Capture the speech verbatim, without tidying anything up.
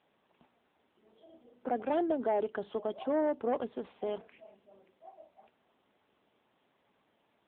Программа Гарика Сукачева про СССР.